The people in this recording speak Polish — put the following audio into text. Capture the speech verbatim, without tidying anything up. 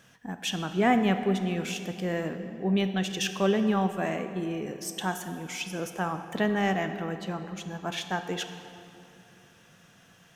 przemawiania, później już takie umiejętności szkoleniowe i z czasem już zostałam trenerem, prowadziłam różne warsztaty